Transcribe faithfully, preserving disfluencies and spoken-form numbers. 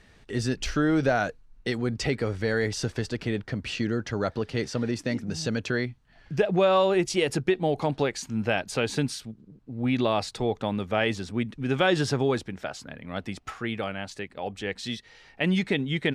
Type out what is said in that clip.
Is it true that it would take a very sophisticated computer to replicate some of these things in the symmetry? That, well, it's yeah, it's a bit more complex than that. So since we last talked on the vases, we the vases have always been fascinating, right? These pre-dynastic objects, and you can you can